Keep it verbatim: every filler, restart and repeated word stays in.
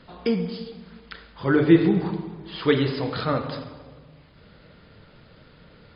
et dit: Relevez-vous, soyez sans crainte.